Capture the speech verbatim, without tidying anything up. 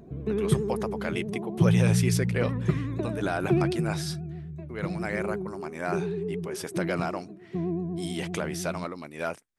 incluso post-apocalíptico, podría decirse, creo, donde la, las máquinas tuvieron una guerra con la humanidad y pues estas ganaron y esclavizaron a la humanidad.